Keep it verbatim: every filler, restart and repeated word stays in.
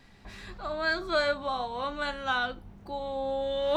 มันเคยบอกว่ามันรักกู